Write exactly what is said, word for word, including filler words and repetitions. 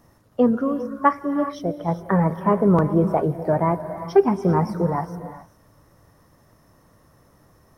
امروز وقتی یک شرکت عملکرد مالی ضعیف دارد، چه کسی مسئول است؟